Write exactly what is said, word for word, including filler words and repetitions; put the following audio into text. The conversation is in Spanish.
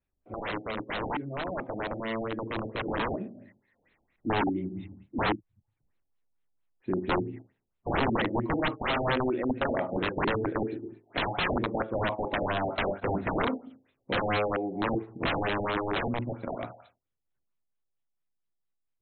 para el país, ¿no? A tomarme de conocerlo hoy. Y, sí, sí. Oye, ¿y cómo está el, el trabajo? ¿Después de trabajar, después trabajo para las comisiones? ¿O no? ¿O no?